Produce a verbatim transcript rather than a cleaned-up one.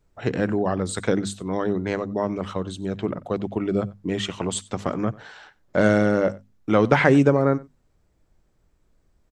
قالوا على الذكاء الاصطناعي وان هي مجموعه من الخوارزميات والاكواد وكل ده ماشي خلاص اتفقنا. آه لو ده حقيقي ده معناه